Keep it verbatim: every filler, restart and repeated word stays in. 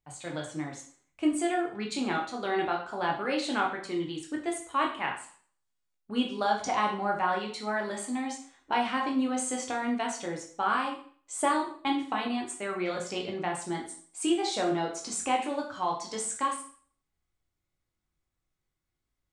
Podcaster listeners, consider reaching out to learn about collaboration opportunities with this podcast. We'd love to add more value to our listeners by having you assist our investors buy, sell, and finance their real estate investments. See the show notes to schedule a call to discuss